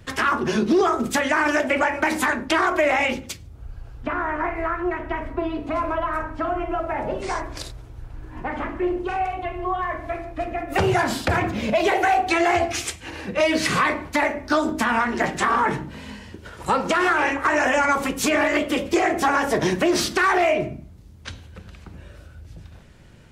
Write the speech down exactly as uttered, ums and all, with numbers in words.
Nur zu lernen, wie man Messer und Gabel hält. Jahrelang hat das Militär meine Aktionen nur behindert. Es hat mir jeden nur den Widerstand in den Weg gelegt. Ich hätte gut daran getan, von Jahren alle höheren Offiziere liquidieren zu lassen, wie Stalin.